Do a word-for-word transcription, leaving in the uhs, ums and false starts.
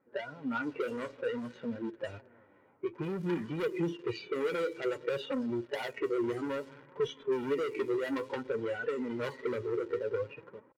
ma anche la nostra emozionalità, e quindi dia più spessore alla personalità che vogliamo costruire e che vogliamo accompagnare nel nostro lavoro pedagogico.